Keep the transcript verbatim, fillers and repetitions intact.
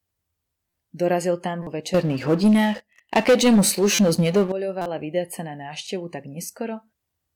Dorazil tam vo večerných hodinách a keďže mu slušnosť nedovoľovala vydať sa na návštevu tak neskoro,